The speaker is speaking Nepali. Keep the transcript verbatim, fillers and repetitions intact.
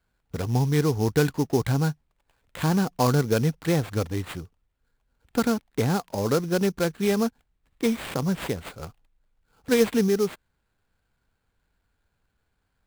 र म मेरो होटलको कोठामा खाना अर्डर गर्ने प्रयास गर्दैछु, तर त्यहाँ अर्डर गर्ने प्रक्रियामा केही समस्या छ र यसले मेरो